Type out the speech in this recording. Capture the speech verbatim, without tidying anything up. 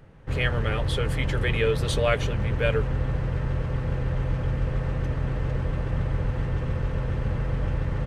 camera mount, so in future videos this will actually be better.